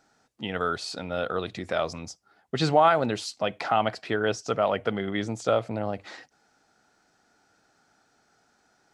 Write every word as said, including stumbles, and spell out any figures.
universe in the early two thousands, which is why when there's like comics purists about like the movies and stuff, and they're like,